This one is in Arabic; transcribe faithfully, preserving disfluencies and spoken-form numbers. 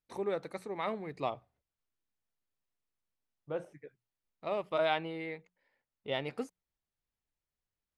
يدخلوا يتكاثروا معاهم ويطلعوا. بس كده. اه فيعني، يعني قصة.